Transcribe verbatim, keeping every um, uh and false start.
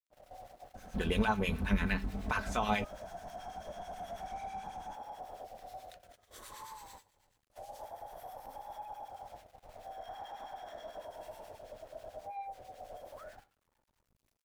เดี๋ยวเลี้ยงราเมงทางนั้นนะปากซอย